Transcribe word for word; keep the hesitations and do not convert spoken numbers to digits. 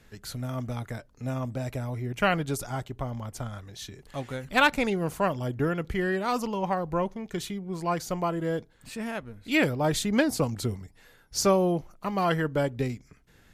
Like, so now I'm back at, now I'm back out here trying to just occupy my time and shit. Okay. And I can't even front. Like, during the period, I was a little heartbroken because she was like somebody that... Shit happens. Yeah, like she meant something to me. So I'm out here back dating.